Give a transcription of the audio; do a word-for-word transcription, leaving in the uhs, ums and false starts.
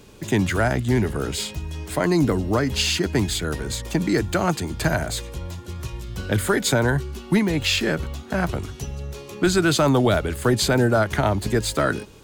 and drag universe, finding the right shipping service can be a daunting task. At Freight Center, we make ship happen. Visit us on the web at freight center dot com to get started.